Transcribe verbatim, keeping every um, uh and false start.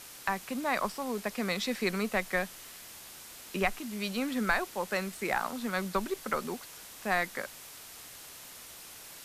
A keď ma aj oslovujú také menšie firmy, tak ja keď vidím, že majú potenciál, že majú dobrý produkt, tak